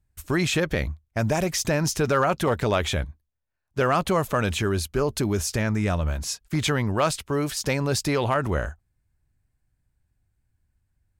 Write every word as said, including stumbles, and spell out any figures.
free shipping, and that extends to their outdoor collection. Their outdoor furniture is built to withstand the elements, featuring rust-proof stainless steel hardware.